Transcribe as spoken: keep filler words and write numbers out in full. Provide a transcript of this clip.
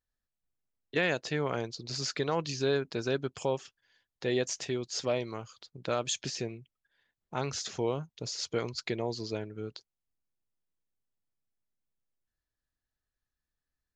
Ja, ja, Theo eins. Und das ist genau dieselbe, derselbe Prof, der jetzt Theo zwei macht. Und da habe ich ein bisschen Angst vor, dass es bei uns genauso sein wird.